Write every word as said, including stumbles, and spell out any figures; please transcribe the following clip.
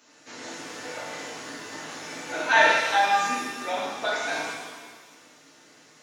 I, I'm from Pakistan.